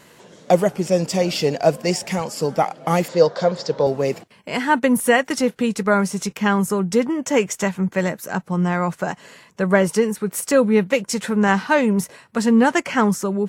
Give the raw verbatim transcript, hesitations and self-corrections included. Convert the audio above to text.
a representation of this council that I feel comfortable with. It had been said that if Peterborough City Council didn't take Stephen Phillips up on their offer, the residents would still be evicted from their homes, but another council will